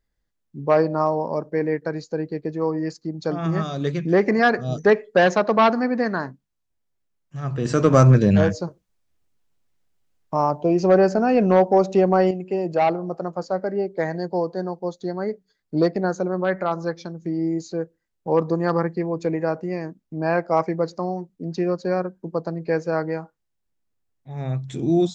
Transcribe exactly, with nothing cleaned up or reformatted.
Bye now और पे letter, इस तरीके के जो ये स्कीम हाँ चलती है। हाँ, लेकिन लेकिन यार आ, देख, पैसा तो बाद में भी देना है। हाँ, पैसा तो बाद में देना है। पैसा, हाँ तो इस वजह से ना ये नो कॉस्ट ईएमआई इनके जाल में मत ना फंसा कर, ये कहने को होते हैं नो कॉस्ट ईएमआई, लेकिन असल में भाई ट्रांजैक्शन फीस और दुनिया भर की वो चली जाती है। मैं काफी बचता हूँ इन चीजों से यार, तू पता नहीं कैसे आ गया। हाँ, तो उस